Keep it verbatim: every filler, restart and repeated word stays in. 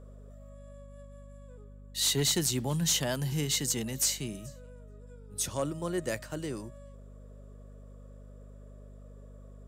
শেষে জীবন শ্যান হয়ে এসে জেনেছি, ঝলমলে দেখালেও